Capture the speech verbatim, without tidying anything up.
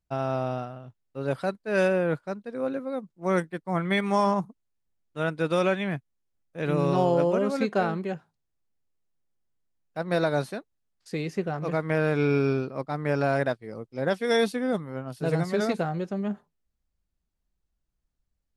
Ah, los de Hunter, Hunter igual es bacán, bueno, que es como el mismo durante todo el anime, pero es bueno No, igual sí este, cambia. cambia la canción Sí, sí o cambia. cambia el, o cambia la gráfica, porque la gráfica yo sé que cambia, pero no sé La si cambia canción la sí canción. cambia también.